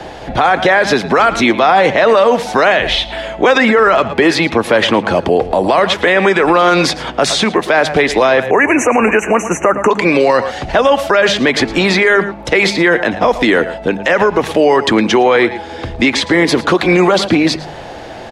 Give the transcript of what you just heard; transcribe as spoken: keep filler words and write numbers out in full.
Podcast is brought to you by HelloFresh. Whether you're a busy professional couple, a large family that runs a super fast-paced life, or even someone who just wants to start cooking more, HelloFresh makes it easier, tastier, and healthier than ever before to enjoy the experience of cooking new recipes